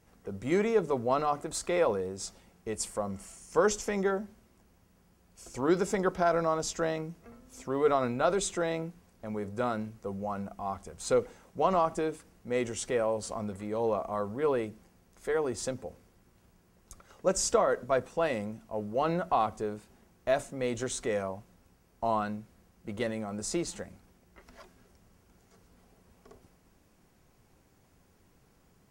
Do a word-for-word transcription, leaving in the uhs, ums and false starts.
The beauty of the one octave scale is it's from first finger, through the finger pattern on a string, through it on another string, and we've done the one octave. So one octave major scales on the viola are really fairly simple. Let's start by playing a one octave F major scale on, beginning on the C string.